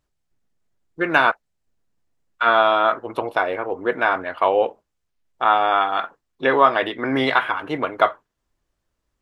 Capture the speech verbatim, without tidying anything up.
เวียดนามอ่าผมสงสัยครับผมเวียดนามเนี่ยเขาอ่าเรียกว่าไงดีมันมีอาหารที่เหมือนกับ